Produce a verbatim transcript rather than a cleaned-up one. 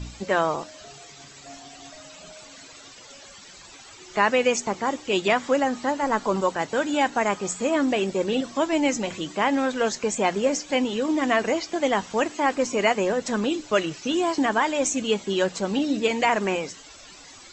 Do. Cabe destacar que ya fue lanzada la convocatoria para que sean veinte mil jóvenes mexicanos los que se adiestren y unan al resto de la fuerza, que será de ocho mil policías navales y dieciocho mil gendarmes.